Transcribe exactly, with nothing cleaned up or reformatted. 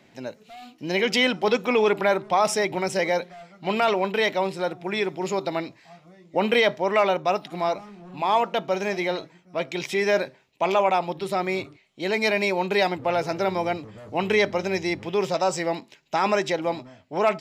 இந்த நிகழ்ச்சியில் பொதுக்குழு உறுப்பினர் பாசே குணசேகர், முன்னாள் ஒன்றிய கவுன்சிலர் புலியூர் புருஷோத்தமன், ஒன்றிய பொருளாளர் பரத்குமார், மாவட்ட பிரதிநிதிகள் வக்கீல் ஸ்ரீதர், பல்லவடா முத்துசாமி, இளைஞரணி ஒன்றிய அமைப்பாளர் சந்திரமோகன், ஒன்றிய பிரதிநிதி புதூர் சதாசிவம், தாமரை செல்வம், ஊராட்சி